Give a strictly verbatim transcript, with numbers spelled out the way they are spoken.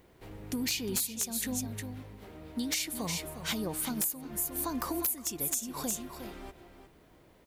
都市喧嚣中，您是否还有放松、放空自己的机会？